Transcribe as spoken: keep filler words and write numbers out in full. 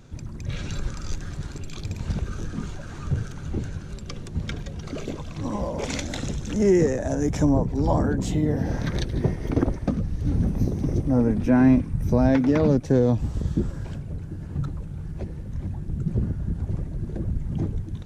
Oh, yeah, they come up large here. Another giant flag yellowtail.